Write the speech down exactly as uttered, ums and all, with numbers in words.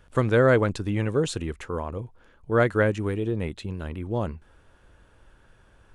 From there I went to the University of Toronto, where I graduated in eighteen ninety-one.